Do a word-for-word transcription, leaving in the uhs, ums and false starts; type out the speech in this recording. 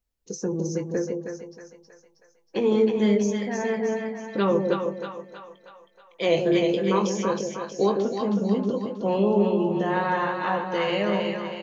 sessenta e sette. And pronto. É, é, nossa, outro que é muito bom da Adele